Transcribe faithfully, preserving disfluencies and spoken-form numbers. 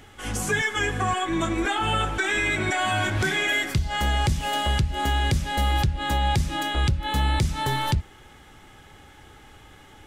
See me from the nothing I